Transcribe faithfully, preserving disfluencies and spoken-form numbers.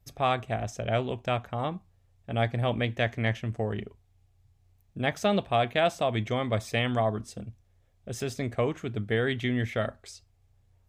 podcast at outlook dot com, and I can help make that connection for you. Next on the podcast, I'll be joined by Sam Robertson, assistant coach with the Barrie Junior Sharks.